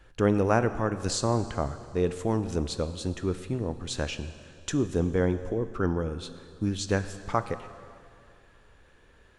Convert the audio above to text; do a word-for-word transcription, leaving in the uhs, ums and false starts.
During the latter part of the song talk, they had formed themselves into a funeral procession, two of them bearing poor Primrose, whose death pocket